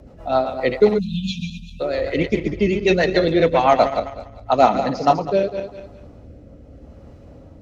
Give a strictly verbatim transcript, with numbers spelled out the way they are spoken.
ഏറ്റവും എനിക്ക് കിട്ടിയിരിക്കുന്ന ഏറ്റവും വലിയൊരു പാഠം അതാണ്. നമുക്ക്